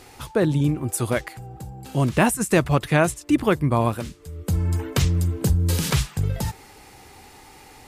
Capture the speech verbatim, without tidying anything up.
nach Berlin und zurück. Und das ist der Podcast Die Brückenbauerin.